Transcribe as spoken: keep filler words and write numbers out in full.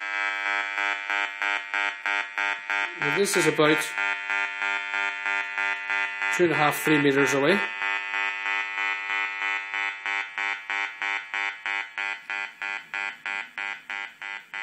Now this is about two and a half, three meters away.